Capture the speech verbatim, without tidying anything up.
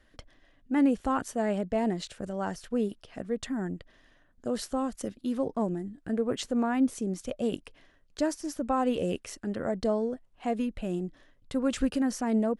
Many thoughts that I had banished for the last week had returned, those thoughts of evil omen under which the mind seems to ache, just as the body aches under a dull, heavy pain to which we can assign no